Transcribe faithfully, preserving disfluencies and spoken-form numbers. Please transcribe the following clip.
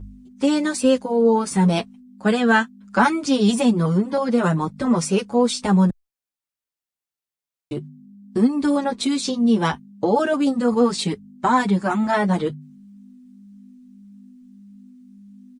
一定の成功を収め、これはガンジー以前の運動では最も成功したもの。運動の中心には、オーロビンド・ゴーシュ、バール・ガンガーナル。